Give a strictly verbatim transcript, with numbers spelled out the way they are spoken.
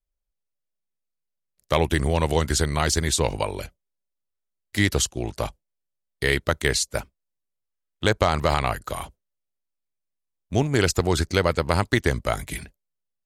Talutin huonovointisen naiseni sohvalle. Kiitos, kulta. Eipä kestä. Lepään vähän aikaa. Mun mielestä voisit levätä vähän pitempäänkin.